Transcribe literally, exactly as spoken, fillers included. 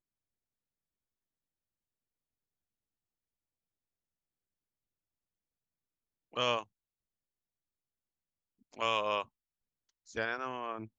اه اه اه. بس يعني انا،